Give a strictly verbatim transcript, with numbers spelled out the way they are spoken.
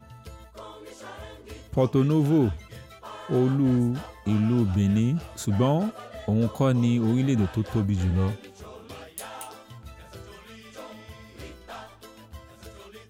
Porto Novo olú ìlú Benin ṣùgbọ́n òun kọ́ ni orílẹ̀-èdè tó tóbi jùlọ.